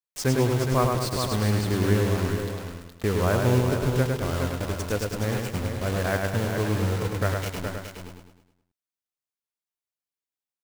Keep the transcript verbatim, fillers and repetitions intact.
Single hypothesis remains to be realized. The arrival of the projectile at its destination by the action of the lunar attraction.